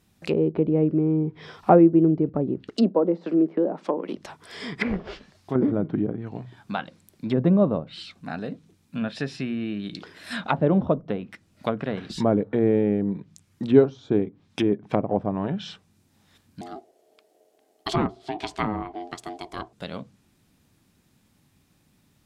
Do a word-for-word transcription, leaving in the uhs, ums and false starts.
que quería irme a vivir un tiempo allí. Y por eso es mi ciudad favorita. ¿Cuál es la tuya, Diego? Vale, yo tengo dos, ¿vale? No sé si... Hacer un hot take. ¿Cuál creéis? Vale, eh, yo sé que Zaragoza no es. No. O sea, sé que está bastante top. Pero...